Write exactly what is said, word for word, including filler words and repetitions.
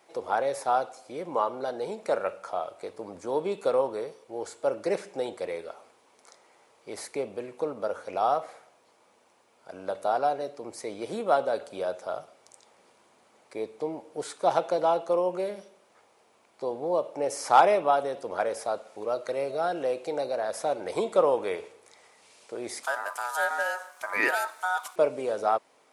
तुम्हारे साथ ये मामला नहीं कर रखा कि तुम जो भी करोगे वो उस पर गिरफ्त नहीं करेगा। इसके बिल्कुल बरखिलाफ़ अल्लाह ताला ने तुमसे यही वादा किया था कि तुम उसका हक अदा करोगे तो वो अपने सारे वादे तुम्हारे साथ पूरा करेगा, लेकिन अगर ऐसा नहीं करोगे तो इस पर भी अज़ाब